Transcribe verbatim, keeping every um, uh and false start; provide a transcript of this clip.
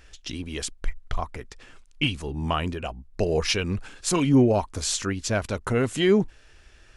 Mischievous pickpocket, evil-minded abortion. So you walk the streets after curfew?